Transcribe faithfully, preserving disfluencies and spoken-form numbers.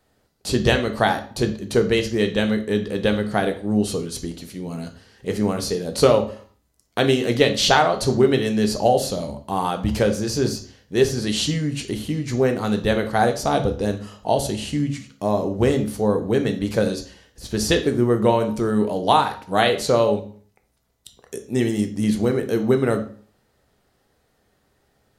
to Democrat to to basically a, demo, a, a democratic rule, so to speak, if you wanna if you wanna say that. So, I mean, again, shout out to women in this also, uh, because this is this is a huge a huge win on the Democratic side, but then also a huge uh, win for women, because specifically we're going through a lot, right? So, I mean, these women uh, women are